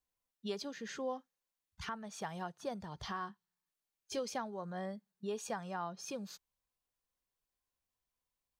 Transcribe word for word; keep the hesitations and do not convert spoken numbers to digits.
也就是说，他们想要见到他，就像我们也想要幸福。